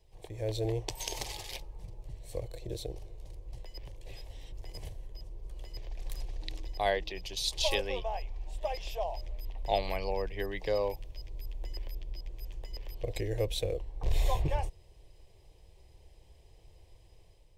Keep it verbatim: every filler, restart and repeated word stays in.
if he has any. Fuck, he doesn't. Alright, dude, just chilly. Oh my lord, here we go. Don't get your hopes up.